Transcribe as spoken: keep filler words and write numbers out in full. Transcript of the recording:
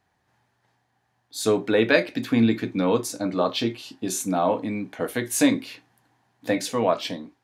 So playback between Liquid Notes and Logic is now in perfect sync. Thanks for watching.